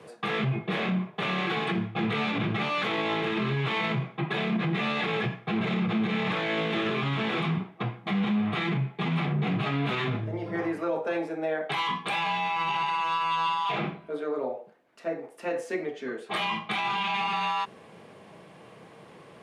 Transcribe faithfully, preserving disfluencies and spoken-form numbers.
Then you hear these little things in there. Those are little Ted, Ted signatures.